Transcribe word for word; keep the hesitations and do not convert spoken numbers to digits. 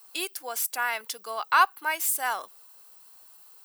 It was time to go up myself.